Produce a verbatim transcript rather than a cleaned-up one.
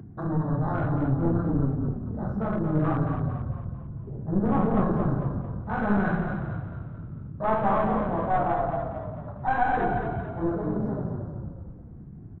أن الله تعالى منسوخ بأسباب الميراث. الميراث هو السنة. هذا ما قال ربنا وقال أنا أعرف ولكن